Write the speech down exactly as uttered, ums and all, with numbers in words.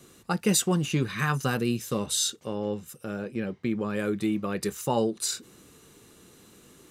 I guess once you have that ethos of, uh, you know, B Y O D by default,